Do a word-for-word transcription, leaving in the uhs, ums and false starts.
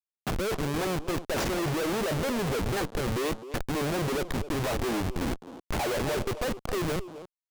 est une manifestation aujourd'hui, la bonne nouvelle, bien tomber, le monde de la culture va réussir. Alors moi, je ne peux pas être prénom,